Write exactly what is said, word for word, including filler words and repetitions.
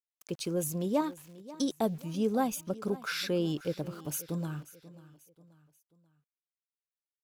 Вскочила змея и обвилась вокруг шеи этого хвостуна.